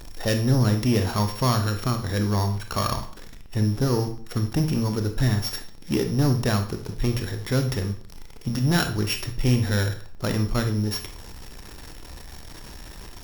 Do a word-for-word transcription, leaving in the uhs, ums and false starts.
had no idea how far her father had wronged Carl, and though, from thinking over the past, he had no doubt that the painter had drugged him, he did not wish to pain her by imparting this